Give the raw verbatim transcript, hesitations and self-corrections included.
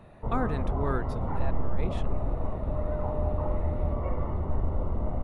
Ardent words of admiration.